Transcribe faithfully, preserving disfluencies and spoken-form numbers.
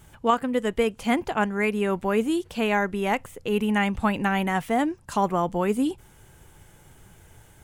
Welcome to the Big Tent on Radio Boise, K R B X eighty-nine point nine F M, Caldwell, Boise.